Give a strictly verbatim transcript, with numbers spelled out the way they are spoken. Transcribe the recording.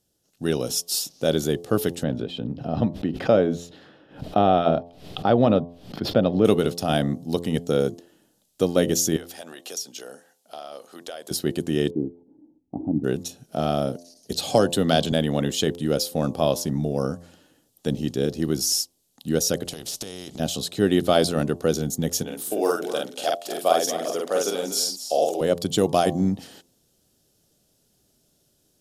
realists, that is a perfect transition um, because uh, I want to spend a little bit of time looking at the the legacy of Henry Kissinger, uh, who died this week at the age of one hundred. Uh, it's hard to imagine anyone who shaped U S foreign policy more than he did. He was U S Secretary of State, National Security Advisor under Presidents Nixon and Ford, then kept advising other presidents all the way up to Joe Biden.